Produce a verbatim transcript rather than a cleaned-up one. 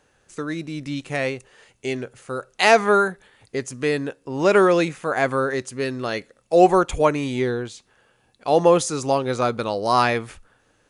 three D D K in forever. It's been literally forever. It's been like over twenty years, almost as long as I've been alive.